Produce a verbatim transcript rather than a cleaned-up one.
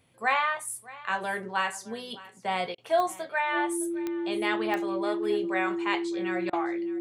grass. I learned last week that it kills the grass, and now we have a lovely brown patch in our yard.